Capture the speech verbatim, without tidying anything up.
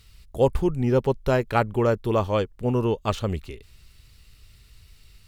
কঠোর নিরাপত্তায় কাঠগড়ায় তোলা হয় পনেরো আসামিকে